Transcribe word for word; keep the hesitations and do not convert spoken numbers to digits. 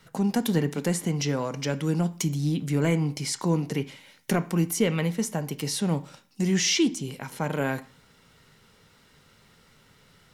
Contato delle proteste in Georgia, due notti di violenti scontri tra polizia e manifestanti che sono riusciti a far